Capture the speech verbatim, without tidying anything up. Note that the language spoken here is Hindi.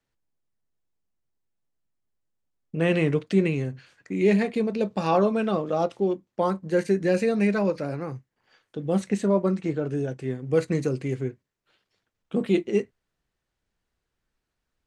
नहीं, नहीं, रुकती नहीं है। ये है कि मतलब पहाड़ों में ना रात को पाँच जैसे जैसे ही अंधेरा होता है ना, तो बस की सेवा बंद की कर दी जाती है, बस नहीं चलती है फिर। क्योंकि ए